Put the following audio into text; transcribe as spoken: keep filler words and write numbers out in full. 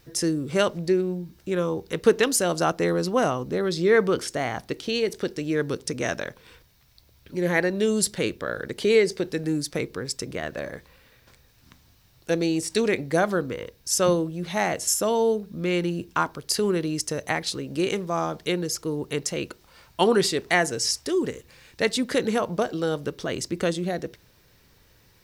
to help do, you know, and put themselves out there as well. There was yearbook staff. The kids put the yearbook together. You know, had a newspaper. The kids put the newspapers together. I mean, student government. So you had so many opportunities to actually get involved in the school and take ownership as a student that you couldn't help but love the place because you had to.